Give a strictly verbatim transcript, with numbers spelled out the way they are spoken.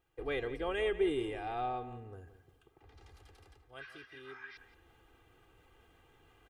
Wait, are we going A or B? Um, one T P.